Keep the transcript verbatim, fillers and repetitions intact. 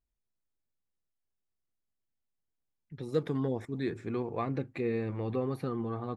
بالظبط، هم المفروض يقفلوه. وعندك آه، موضوع مثلا المراهنات